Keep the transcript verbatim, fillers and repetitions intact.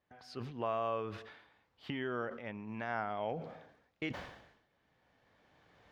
acts of love here and now. It